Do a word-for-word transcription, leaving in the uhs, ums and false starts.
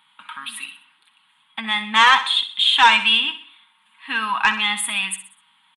Percy. And then Matt Shivey, who I'm going to say is